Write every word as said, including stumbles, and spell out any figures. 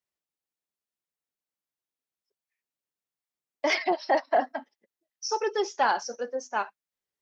Só pra testar, só pra testar.